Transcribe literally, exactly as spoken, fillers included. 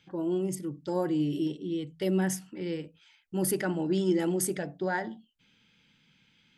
con un instructor y, y, y temas, eh, música movida, música actual.